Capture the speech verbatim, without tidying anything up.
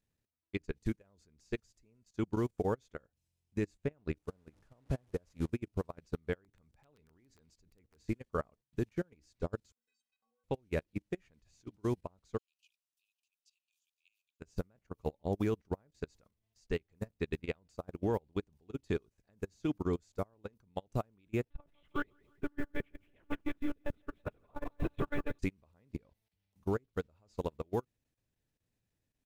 It's a two thousand sixteen Subaru Forester. This family-friendly compact S U V provides some very compelling reasons to take the scenic route. The journey starts with this powerful yet efficient Subaru Boxer engine. The symmetrical all-wheel drive system. Stay connected to the outside world with Bluetooth and the Subaru Starlink multimedia touchscreen. The rear vision camera gives you an X percent of eyes to survey the scene behind you. Great for the hustle of the work.